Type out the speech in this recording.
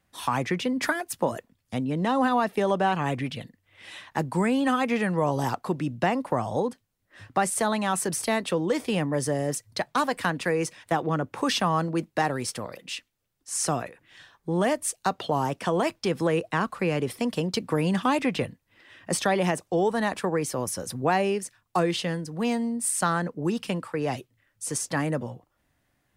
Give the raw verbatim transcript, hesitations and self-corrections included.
hydrogen transport. And you know how I feel about hydrogen. A green hydrogen rollout could be bankrolled by selling our substantial lithium reserves to other countries that want to push on with battery storage. So, let's apply collectively our creative thinking to green hydrogen. Australia has all the natural resources, waves, oceans, wind, sun. We can create sustainable,